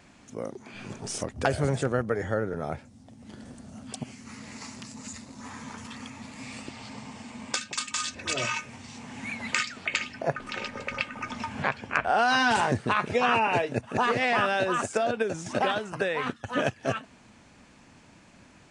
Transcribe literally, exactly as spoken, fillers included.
But fuck that. I just wasn't sure if everybody heard it or not. Ah, God, yeah, that is so disgusting.